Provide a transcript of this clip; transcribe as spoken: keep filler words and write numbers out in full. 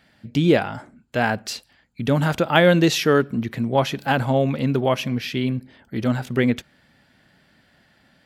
idea that you don't have to iron this shirt and you can wash it at home in the washing machine, or you don't have to bring it to